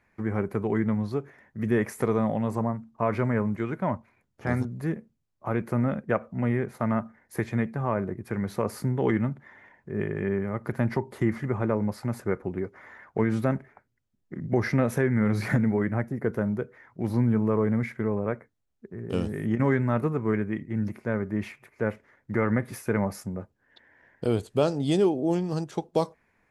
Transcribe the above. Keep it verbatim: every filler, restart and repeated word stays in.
bir haritada oyunumuzu bir de ekstradan ona zaman harcamayalım diyorduk ama Hı hı. kendi haritanı yapmayı sana seçenekli hale getirmesi aslında oyunun e, hakikaten çok keyifli bir hal almasına sebep oluyor. O yüzden boşuna sevmiyoruz yani bu oyunu. Hakikaten de uzun yıllar oynamış biri olarak e, Evet. yeni oyunlarda da böyle de yenilikler ve değişiklikler görmek isterim aslında. Evet, ben yeni oyun hani çok bak